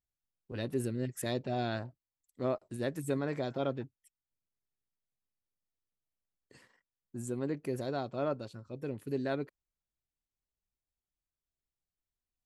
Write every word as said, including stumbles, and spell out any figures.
ولعيبه الزمالك ساعتها، اه لعيبه الزمالك اعترضت. الزمالك ساعتها اعترض عشان خاطر المفروض اللعب